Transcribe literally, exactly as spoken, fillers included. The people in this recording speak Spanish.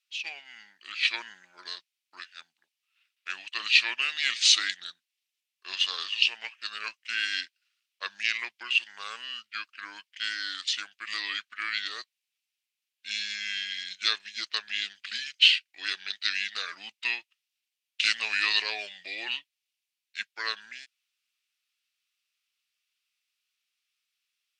son el shonen, ¿verdad? Por ejemplo. Me gusta el shonen y el seinen. O sea, esos son los géneros que a mí en lo personal yo creo que siempre le doy prioridad. Y ya vi ya también Bleach, obviamente vi Naruto, ¿quién no vio Dragon Ball? Y para mí